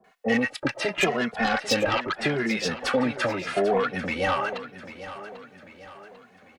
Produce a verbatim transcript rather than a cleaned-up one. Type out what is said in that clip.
and its potential impacts and opportunities in twenty twenty-four and beyond.